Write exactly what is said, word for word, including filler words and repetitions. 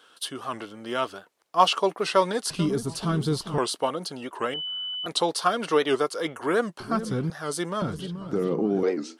two hundred in the other. Ashkol Krushelnitsky is the Times' correspondent in Ukraine and told Times Radio that a grim pattern has emerged. There are always